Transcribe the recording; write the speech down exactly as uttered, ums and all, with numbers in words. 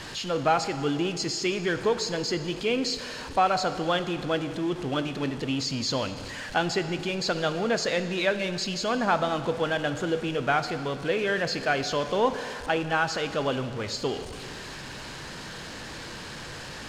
National Basketball League si Xavier Cooks ng Sydney Kings para sa twenty twenty-two twenty twenty-three season. Ang Sydney Kings ang nanguna sa N B L ngayong season habang ang koponan ng Filipino basketball player na si Kai Sotto ay nasa ikawalong pwesto.